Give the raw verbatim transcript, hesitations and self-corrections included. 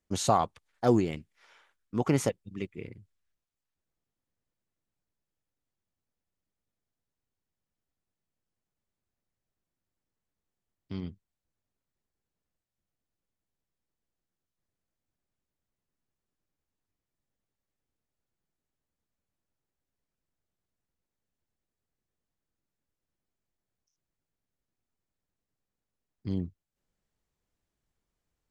مش صعب قوي يعني. ممكن يسبب لك إيه؟ مم. مم.